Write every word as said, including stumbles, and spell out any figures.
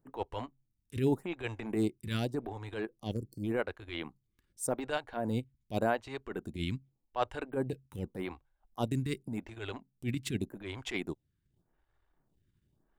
കൊപ്പം രോഹിൽഖണ്ഡിന്റെ രാജഭൂമികൾ അവർ കീഴടക്കുകയും സബിത ഖാനെ പരാജയപ്പെടുത്തുകയും പഥർഗഡ് കോട്ടയും അതിന്റെ നിധികളും പിടിച്ചെടുക്കുകയും ചെയ്തു.